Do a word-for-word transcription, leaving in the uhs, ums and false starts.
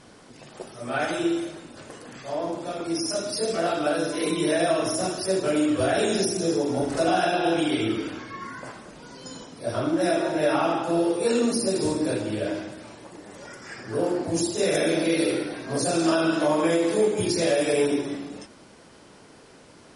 हमारी कौम का भी सबसे बड़ा मर्ज यही है और सबसे बड़ी बुराई जिसमें वो मुब्तला है वो भी यही है कि हमने अपने आप को इल्म से दूर कर दिया है। लोग पूछते हैं कि मुसलमान कौमें क्यों पीछे रह गई,